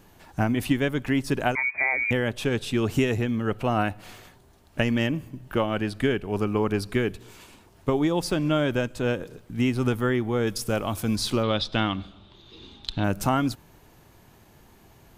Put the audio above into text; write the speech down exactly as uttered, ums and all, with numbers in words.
Um, if you've ever greeted Alex here at church, you'll hear him reply, "Amen, God is good," or "the Lord is good." But we also know that uh, these are the very words that often slow us down. Uh, times